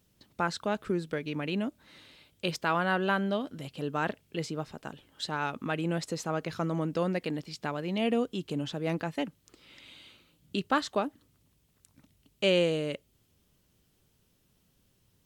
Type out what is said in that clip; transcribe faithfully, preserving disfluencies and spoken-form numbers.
Pascua, Kreuzberg y Marino estaban hablando de que el bar les iba fatal. O sea, Marino este estaba quejando un montón de que necesitaba dinero y que no sabían qué hacer. Y Pascua... Eh,